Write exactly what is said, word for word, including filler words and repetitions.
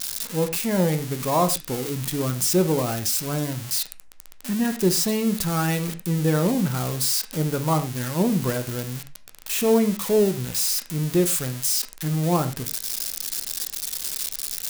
or carrying the gospel into uncivilized lands, and at the same time in their own house and among their own brethren, showing coldness, indifference, and want of